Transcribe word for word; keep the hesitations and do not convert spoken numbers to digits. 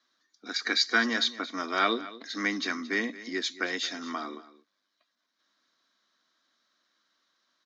Les castanyes per Nadal es mengen bé i es paeixen mal.